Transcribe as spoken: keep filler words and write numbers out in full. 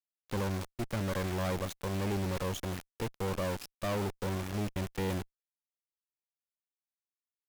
Itämeren laivaston nelinumeroisen dekoraustaulukon liikenteen